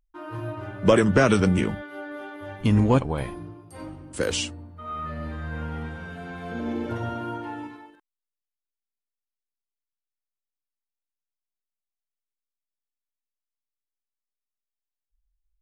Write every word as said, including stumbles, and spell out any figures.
But I'm better than you. In what way? Fish.